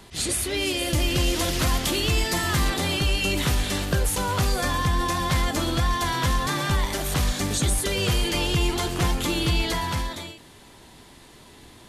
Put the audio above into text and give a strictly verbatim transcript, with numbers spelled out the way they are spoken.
Je suis libre quoi qu'il arrive. I'm so alive, alive. Je suis libre quoi qu'il arrive.